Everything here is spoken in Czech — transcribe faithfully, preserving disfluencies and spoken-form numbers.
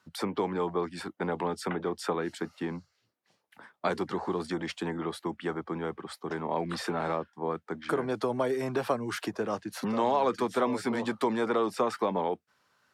jsem toho měl velký, ten Jablonec jsem viděl celý předtím. A je to trochu rozdíl, když tě někdo dostoupí a vyplňuje prostory, no a umí si nahrát, vole, takže... Kromě toho mají i jinde fanoušky teda, ty co tam... No, ale to teda musím říct, že to mě teda docela zklamalo.